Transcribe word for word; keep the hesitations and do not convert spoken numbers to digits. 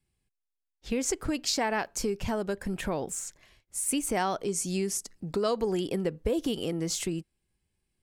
Here's a quick shout out to Caliber Controls. C-Cell is used globally in the baking industry